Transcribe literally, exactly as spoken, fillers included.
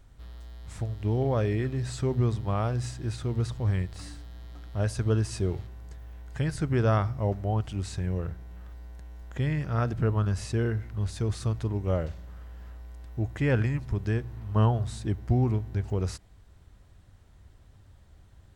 Fundou a ele sobre os mares e sobre as correntes. A estabeleceu. Quem subirá ao monte do Senhor? Quem há de permanecer no seu santo lugar? O que é limpo de mãos e puro de coração,